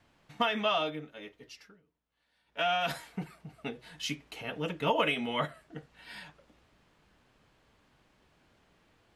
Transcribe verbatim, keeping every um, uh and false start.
my mug, and it, it's true. Uh, she can't let it go anymore.